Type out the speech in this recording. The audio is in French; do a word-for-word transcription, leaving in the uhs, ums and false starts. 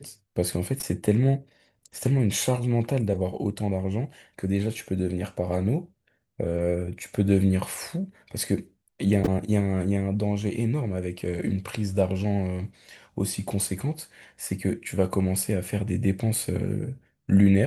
Parce qu'en fait, c'est tellement, c'est tellement une charge mentale d'avoir autant d'argent que déjà tu peux devenir parano, euh, tu peux devenir fou, parce que il y a un, il y a un, il y a un danger énorme avec euh, une prise d'argent euh, aussi conséquente, c'est que tu vas commencer à faire des dépenses euh, lunaires.